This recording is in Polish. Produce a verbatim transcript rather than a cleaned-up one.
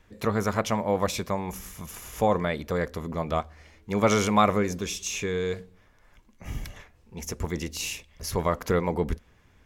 Trochę zahaczam o właśnie tą f- formę i to, jak to wygląda. Nie uważasz, że Marvel jest dość... Yy, nie chcę powiedzieć słowa, które mogłoby